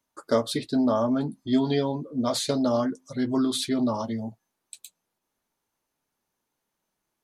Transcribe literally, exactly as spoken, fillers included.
gab sich den Namen Unión Nacional Revolucionario.